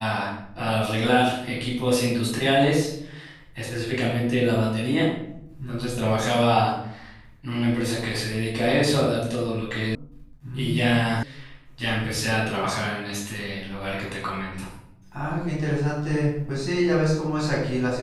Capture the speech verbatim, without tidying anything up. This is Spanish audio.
a, a arreglar equipos industriales, específicamente lavandería. Entonces trabajaba en una empresa que se dedica a eso, a dar todo lo que es. Y ya, ya empecé a trabajar en este lugar que te comento. Ah, qué interesante. Pues sí, ya ves cómo es aquí la